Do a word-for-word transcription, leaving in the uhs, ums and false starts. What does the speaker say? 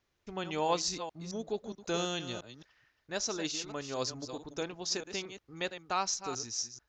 leishmaniose mucocutânea. Nessa leishmaniose mucocutânea você tem metástases